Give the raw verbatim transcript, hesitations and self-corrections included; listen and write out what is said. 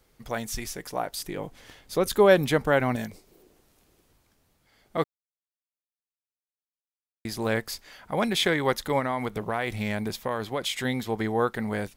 I'm playing c six lap steel. So let's go ahead and jump right on in. Okay. These licks. I wanted to show you what's going on with the right hand as far as what strings we'll be working with.